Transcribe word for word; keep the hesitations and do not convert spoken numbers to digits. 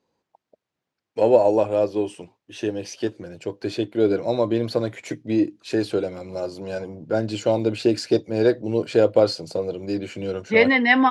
Baba, Allah razı olsun. Bir şeyimi eksik etmedin. Çok teşekkür ederim ama benim sana küçük bir şey söylemem lazım. Yani, bence şu anda bir şey eksik etmeyerek bunu şey yaparsın sanırım diye düşünüyorum şu an. Gene ne